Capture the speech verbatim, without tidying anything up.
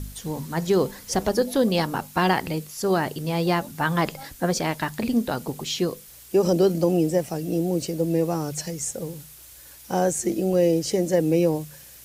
Chu maju sapato chu nia ma para le chua inia ya bangal ba sha ka kling to gu gu shu 有很多的农民在防疫目前都没有办法采收啊是因为现在没有